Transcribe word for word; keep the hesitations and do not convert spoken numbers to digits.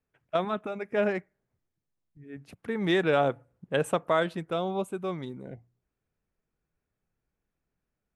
Tá matando cara de primeira. Ah, essa parte então você domina.